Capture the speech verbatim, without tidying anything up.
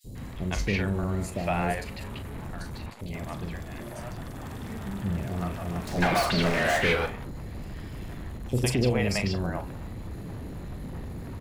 I'm, I'm sure Maroon five took it apart. Came up through that. Yeah, I'm, I'm, I'm almost familiar, actually. I think it's a way to make some room.